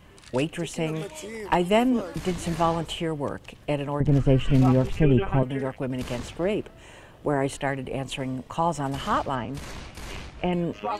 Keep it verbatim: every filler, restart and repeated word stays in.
waitressing. I then did some volunteer work at an organization in New York City called New York Women Against Rape, where I started answering calls on the hotline. And